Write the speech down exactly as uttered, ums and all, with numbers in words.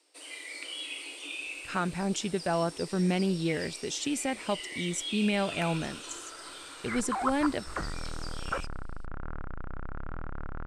Compound she developed over many years that she said helped ease female ailments. It was a blend of